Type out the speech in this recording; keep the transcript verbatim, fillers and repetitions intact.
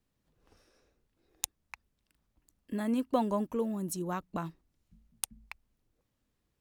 Na nikpɔ́ ŋgɔ́ŋkloŋ ŋɔji wakpa.